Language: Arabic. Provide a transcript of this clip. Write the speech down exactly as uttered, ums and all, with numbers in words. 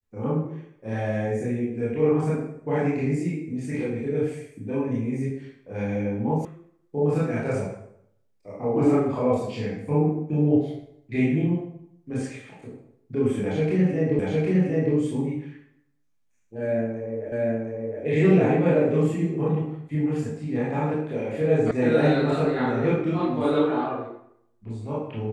تمام. آه زي زي بتقول لك مثلا واحد انجليزي مسك قبل كده في الدوري الانجليزي آه منصب، هو مثلا اعتزل او مثلا خلاص اتشال، فهو يموت جايبينه مسك في الدوري السعودي. عشان كده تلاقي الدوري عشان كده تلاقي الدوري السعودي آه آه غير اللعيبه. لا الدوري السعودي برضه فيه منافسه كتير. يعني انت عندك آه، فرق زي الاهلي كده مثلا، آه، يعني هبطت. اقوى دوري عربي. بالظبط.